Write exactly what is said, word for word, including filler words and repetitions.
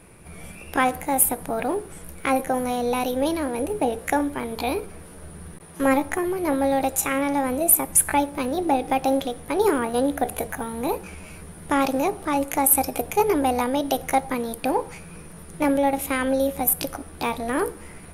பால் காச போகிறோம். அதுக்கு உங்கள் எல்லாரையுமே நான் வந்து வெல்கம் பண்ணுறேன். மறக்காமல் நம்மளோட சேனலை வந்து சப்ஸ்கிரைப் பண்ணி பெல் பட்டன் கிளிக் பண்ணி ஆன்லைன் கொடுத்துக்கோங்க. பாருங்கள், பால் காசுறதுக்கு நம்ம எல்லாமே டெக்கர் பண்ணிட்டோம். நம்மளோட ஃபேமிலியை ஃபஸ்ட்டு கூப்பிட்டுடலாம்.